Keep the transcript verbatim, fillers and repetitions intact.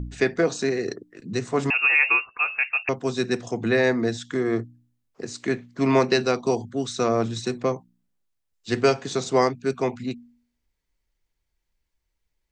fait peur, c'est des fois je me pas poser des problèmes. Est-ce que est-ce que tout le monde est d'accord pour ça? Je sais pas. J'ai peur que ce soit un peu compliqué.